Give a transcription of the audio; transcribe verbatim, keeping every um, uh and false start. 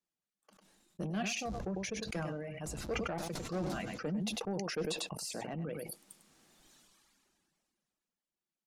The National Portrait Gallery has a photographic bromide print portrait of Sir Henry.